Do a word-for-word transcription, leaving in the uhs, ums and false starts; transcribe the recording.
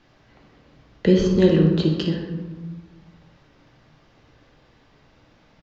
песня лютики